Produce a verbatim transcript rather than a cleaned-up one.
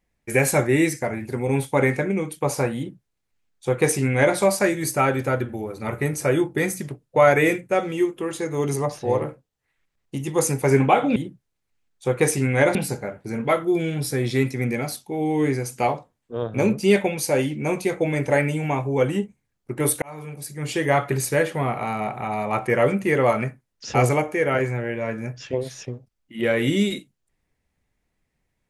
Mas dessa vez, cara, ele demorou uns quarenta minutos pra sair. Só que assim, não era só sair do estádio e estar de boas. Na hora que a gente saiu, pensa, tipo, quarenta mil torcedores lá Sim. fora. E, tipo assim, fazendo bagunça. Só que assim, não era bagunça, cara. Fazendo bagunça e gente vendendo as coisas tal. Não Aham. tinha como sair, não tinha como entrar em nenhuma rua ali, porque os carros não conseguiam chegar, porque eles fecham a, a, a lateral inteira lá, né? As Sim. laterais, na verdade, né? Sim, sim. E aí,